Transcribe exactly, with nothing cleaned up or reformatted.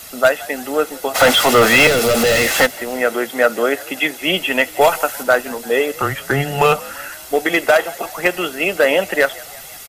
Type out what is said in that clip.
cidade tem duas importantes rodovias, a B R cento e um e a duzentos e sessenta e dois, que divide, né, corta a cidade no meio, então a gente tem uma mobilidade um pouco reduzida entre as